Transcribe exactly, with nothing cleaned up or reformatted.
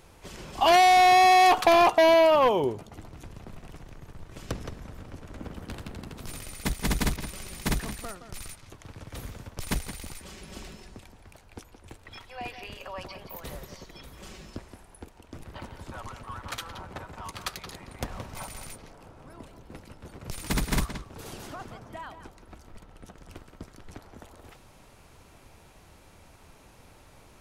Oh! Confirmed. U A V awaiting orders. Profit down.